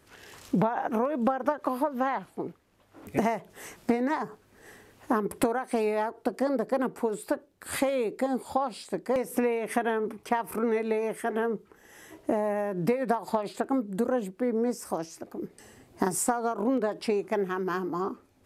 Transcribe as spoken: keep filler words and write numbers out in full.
روی بردک خود وقتم بینه هم طورق یک تکن دکنه پوستک خیلی کن خوش تکن اسلی خرم کفرون لی خرم دیو دا خوش تکن دورش بی میز خوش تکن یعنی سادا رونده چی کن همه همه